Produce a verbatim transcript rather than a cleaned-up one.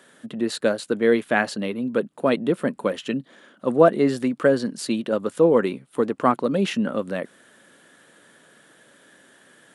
to discuss the very fascinating but quite different question of what is the present seat of authority for the proclamation of that